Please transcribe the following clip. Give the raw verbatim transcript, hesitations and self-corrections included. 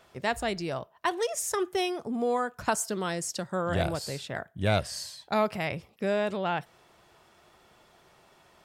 That's ideal. At least something more customized to her yes. and what they share. Yes. Okay. Good luck.